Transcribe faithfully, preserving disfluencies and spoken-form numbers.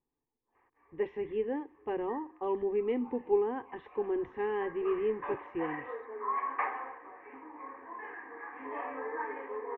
De seguida, però, el moviment popular es començà a dividir en faccions.